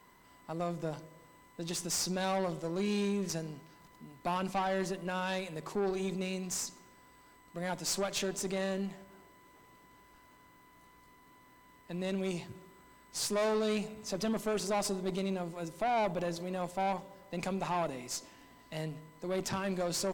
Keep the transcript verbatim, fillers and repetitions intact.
I love the, the just the smell of the leaves and bonfires at night and the cool evenings. Bring out the sweatshirts again. And then we slowly, September first is also the beginning of fall, but as we know, fall, then come the holidays. And the way time goes so